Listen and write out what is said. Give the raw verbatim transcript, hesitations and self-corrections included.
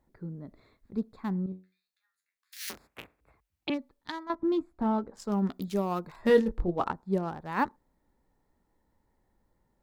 kunden. För det kan ju ett annat misstag som jag höll på att göra